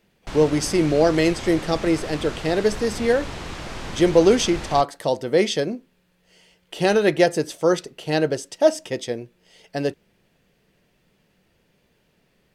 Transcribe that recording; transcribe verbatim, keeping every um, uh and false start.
Will we see more mainstream companies enter cannabis this year? Jim Belushi talks cultivation. Canada gets its first cannabis test kitchen, and the